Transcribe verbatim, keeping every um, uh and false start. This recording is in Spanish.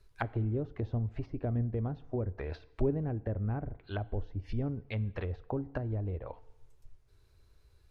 Aquellos que son físicamente más fuertes pueden alternar la posición entre escolta y alero.